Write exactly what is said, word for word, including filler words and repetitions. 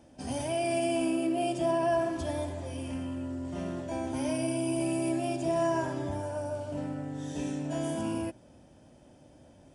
Lay me down gently, lay me down low.